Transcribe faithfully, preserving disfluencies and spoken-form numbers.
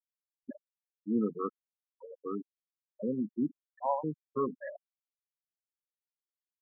Universe offers only each song program.